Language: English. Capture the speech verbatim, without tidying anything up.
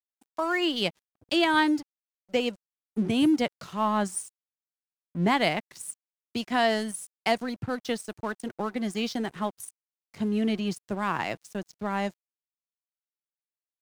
free. And they've named it cosmetics because every purchase supports an organization that helps communities thrive. So it's Thrive